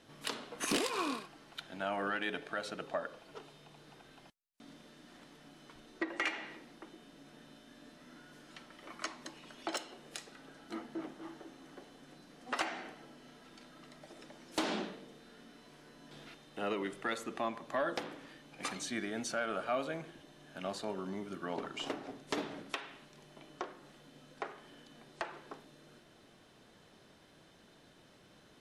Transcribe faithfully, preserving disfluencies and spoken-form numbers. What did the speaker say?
And now we're ready to press it apart. Now that we've pressed the pump apart, I can see the inside of the housing and also remove the rollers.